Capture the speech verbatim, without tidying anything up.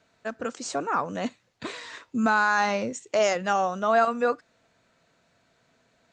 profissional, né? Mas, é, não, não é o meu